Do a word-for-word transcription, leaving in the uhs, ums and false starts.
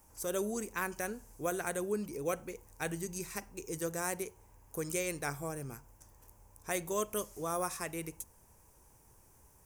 so aɗa wuuri an tan walla aɗa wondi e woɗɓe aɗa jogii haqqe e jogaade ko jeyenda hoore ma hay gooto wawa haɗede